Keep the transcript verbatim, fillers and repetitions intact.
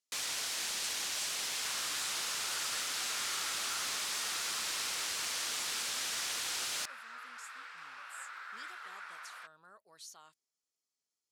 Evolving sleep needs. Need a bed that's firmer or soft?